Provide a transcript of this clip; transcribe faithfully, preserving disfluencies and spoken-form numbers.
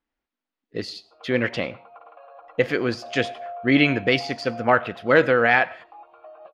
is to entertain. If it was just reading the basics of the markets, where they're at,